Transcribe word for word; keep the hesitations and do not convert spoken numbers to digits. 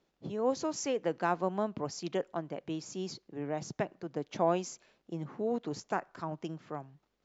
He also said the government proceeded on that basis with respect to the choice in who to start counting from